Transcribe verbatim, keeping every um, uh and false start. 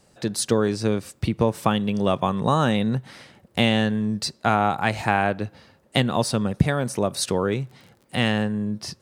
stories of people finding love online. And uh, I had, and also my parents' love story. And